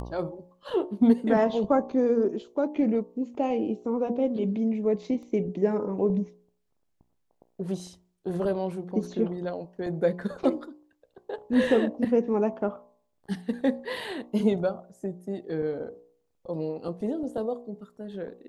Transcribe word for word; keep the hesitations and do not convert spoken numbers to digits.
j'avoue. Mais Bah, je bon. crois que, je crois que le constat est sans appel, les binge-watcher, c'est bien un hobby, Oui, vraiment, je c'est pense que sûr. oui, là, on peut être d'accord. Nous sommes complètement d'accord. Et ben, c'était euh, un un plaisir de savoir qu'on partage